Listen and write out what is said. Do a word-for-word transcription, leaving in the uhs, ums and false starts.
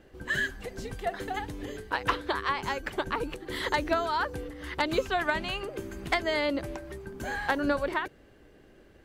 Did you get that? I, I, I, I, I go up and you start running and then I don't know what happened.